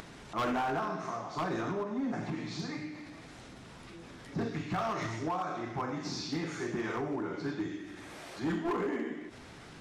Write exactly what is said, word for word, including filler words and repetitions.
Ah la langue française, elle n'a rien accusé. Tu sais, puis quand je vois les politiciens fédéraux, là, tu sais, des, des oui,